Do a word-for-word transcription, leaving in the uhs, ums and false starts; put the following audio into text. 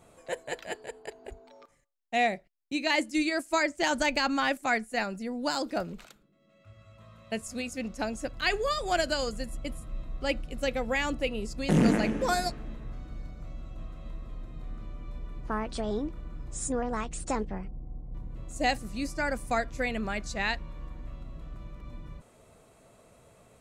There. You guys do your fart sounds. I got my fart sounds. You're welcome. That squeaks when tongue stuff. I want one of those. It's it's like it's like a round thing. You squeeze it, goes like. Whoa. Fart train. Snore like Stumper. Seth, if you start a fart train in my chat,